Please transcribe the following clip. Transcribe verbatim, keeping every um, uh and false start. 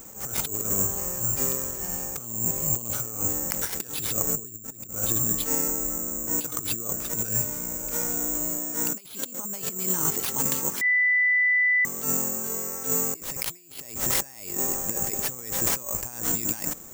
pressed or whatever. Found one of her sketches up, what you can think about it, and it chuckles you up for the day. Makes you keep on making me laugh, it's wonderful. It's a cliche to say that Victoria's the sort of person you'd like